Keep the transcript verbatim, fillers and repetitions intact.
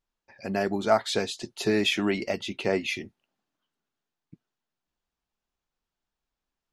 enables access to tertiary education.